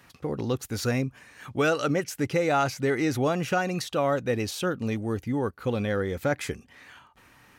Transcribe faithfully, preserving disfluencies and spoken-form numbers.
Sort of looks the same. Well, amidst the chaos, there is one shining star that is certainly worth your culinary affection.